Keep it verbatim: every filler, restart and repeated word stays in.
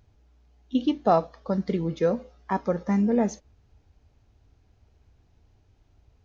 Iggy Pop contribuyó aportando las